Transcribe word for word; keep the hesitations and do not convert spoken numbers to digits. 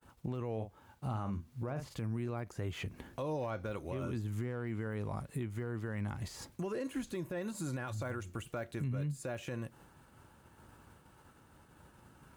little um, rest and relaxation. Oh, I bet it was. It was very, very, very, very nice. Well, the interesting thing, this is an outsider's perspective, mm-hmm. but session...